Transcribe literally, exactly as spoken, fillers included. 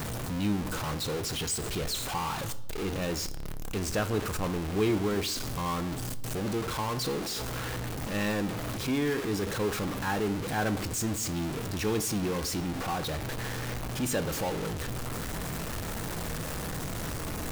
new consoles such as the P S five. It has is definitely performing way worse on older consoles. And here is a quote from Adam, Adam Kaczynski, the joint C E O of C D Projekt. He said the following: